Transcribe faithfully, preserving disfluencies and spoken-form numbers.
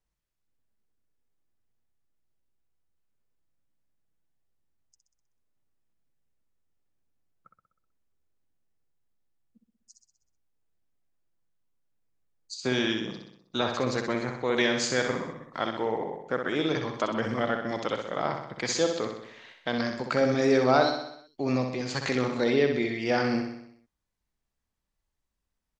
Sí, las consecuencias podrían ser algo terribles o tal vez no era como te lo esperabas, porque es cierto, en la época medieval uno piensa que los reyes vivían